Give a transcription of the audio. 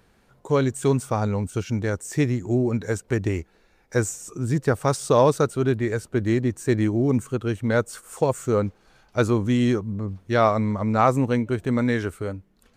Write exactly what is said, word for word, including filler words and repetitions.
Koalitionsverhandlungen zwischen der C D U und S P D. Es sieht ja fast so aus, als würde die S P D die C D U und Friedrich Merz vorführen. Also wie ja, am, am Nasenring durch die Manege führen.